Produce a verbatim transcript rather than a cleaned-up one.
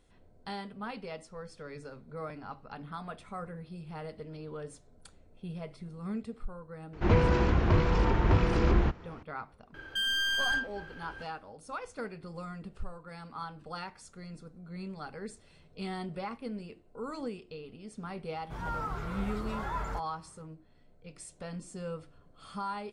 And my dad's horror stories of growing up and how much harder he had it than me was he had to learn to program don't drop them. Well, I'm old, but not that old. So I started to learn to program on black screens with green letters. And back in the early eighties, my dad had a really awesome, expensive, high